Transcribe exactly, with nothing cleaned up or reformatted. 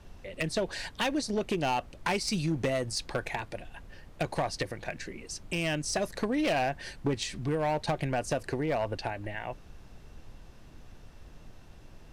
And so I was looking up I C U beds per capita across different countries. And South Korea, which we're all talking about South Korea all the time now,